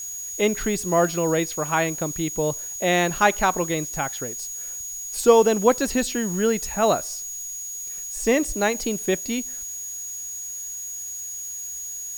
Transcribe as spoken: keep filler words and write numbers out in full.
increased marginal rates for high-income people, and high capital gains tax rates. So then what does history really tell us? Since nineteen fifty,